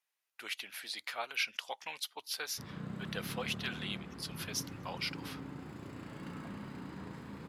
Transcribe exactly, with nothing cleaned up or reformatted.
Durch den physikalischen Trocknungsprozess wird der feuchte Lehm zum festen Baustoff.